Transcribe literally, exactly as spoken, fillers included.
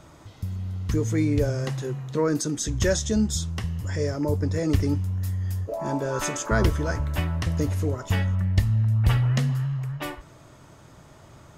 Feel free uh, to throw in some suggestions. Hey, I'm open to anything. And uh, subscribe if you like. Thank you for watching.